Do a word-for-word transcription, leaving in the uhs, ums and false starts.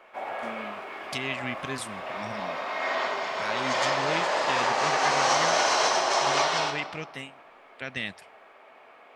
com queijo e presunto, normal. Aí de noite, depois da academia, coloco um whey protein pra dentro.